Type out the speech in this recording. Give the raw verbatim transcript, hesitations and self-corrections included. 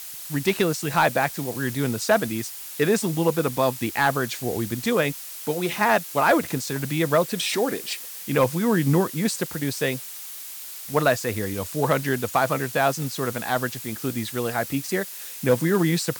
ridiculously high back to what we were doing in the seventies. It is a little bit above the average for what we've been doing, but we had what I would consider to be a relative shortage. You know, if we were used to producing, what did I say here? You know, four hundred to five hundred thousand, sort of an average if you include these really high peaks here. You know, if we were used to